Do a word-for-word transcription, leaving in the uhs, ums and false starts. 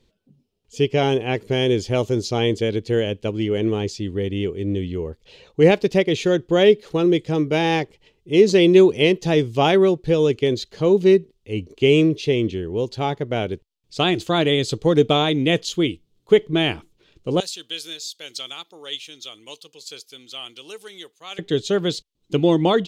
Sikan Akpan is Health and Science Editor at W N Y C Radio in New York. We have to take a short break. When we come back, is a new antiviral pill against COVID a game changer? We'll talk about it. Science Friday is supported by NetSuite. Quick math. The less your business spends on operations, on multiple systems, on delivering your product or service, the more margin